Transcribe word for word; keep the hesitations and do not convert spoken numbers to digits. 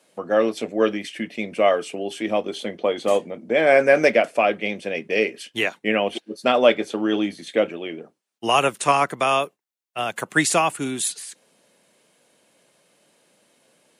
regardless of where these two teams are. So we'll see how this thing plays out. And then, and then they got five games in eight days. Yeah. You know, so it's not like it's a real easy schedule either. A lot of talk about uh, Kaprizov, who's